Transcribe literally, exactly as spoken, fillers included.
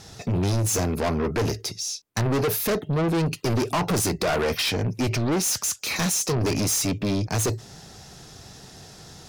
needs and vulnerabilities. And with the Fed moving in the opposite direction, it risks casting the E C B as a